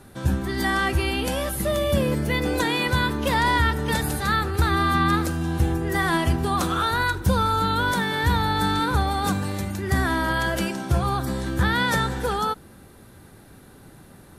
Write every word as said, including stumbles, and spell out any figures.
Lagi isipin may makakasama, narito ako, narito ako.